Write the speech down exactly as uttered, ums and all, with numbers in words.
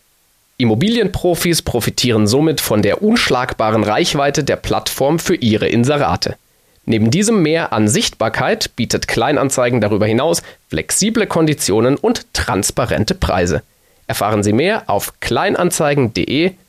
Immobilienprofis profitieren somit von der unschlagbaren Reichweite der Plattform für ihre Inserate. Neben diesem Mehr an Sichtbarkeit bietet Kleinanzeigen darüber hinaus flexible Konditionen und transparente Preise. Erfahren Sie mehr auf kleinanzeigen punkt de